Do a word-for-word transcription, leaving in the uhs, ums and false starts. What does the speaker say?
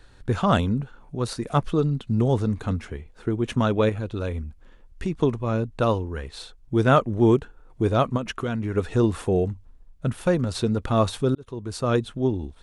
Behind was the upland northern country through which my way had lain, peopled by a dull race, without wood, without much grandeur of hill form, and famous in the past for little besides wolves.